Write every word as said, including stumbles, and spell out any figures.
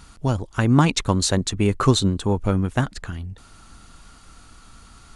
Well, I might consent to be a cousin to a poem of that kind.